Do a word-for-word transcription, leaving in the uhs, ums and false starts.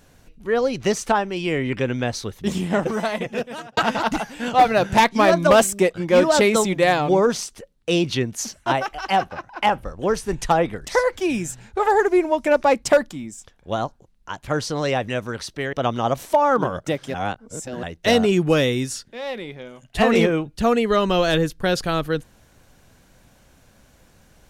Really? This time of year, you're going to mess with me. Yeah, right. I'm going to pack my musket the, and go you chase have the you down. Worst agents I ever, ever. Worse than tigers. Turkeys. Who ever heard of being woken up by turkeys? Well, I, personally, I've never experienced, but I'm not a farmer. Ridiculous. All right. Right, uh, Anyways. Anywho. Tony, Anywho. Tony Romo at his press conference